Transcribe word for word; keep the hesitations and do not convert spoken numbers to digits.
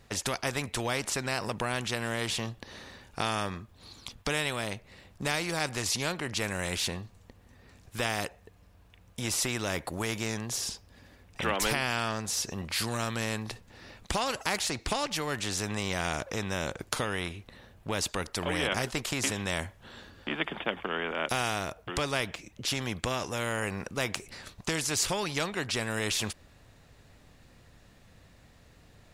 I think Dwight's in that LeBron generation. Um, but anyway, now you have this younger generation that you see like Wiggins and Drummond. Towns and Drummond. Paul, actually, Paul George is in the uh, in the Curry, Westbrook, Durant. Oh, yeah. I think he's, he's in there. He's a contemporary of that. Uh, but like Jimmy Butler and like, there's this whole younger generation.